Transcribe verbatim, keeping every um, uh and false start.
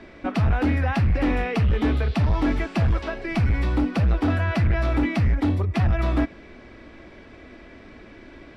Para olvidarte y tener el perfume que te gusta a ti. Tengo para irme a dormir porque duermo